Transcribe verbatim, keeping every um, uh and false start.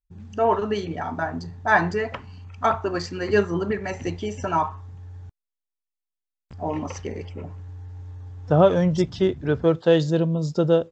Doğru değil yani bence. Bence aklı başında yazılı bir mesleki sınav olması gerekiyor. Daha önceki röportajlarımızda da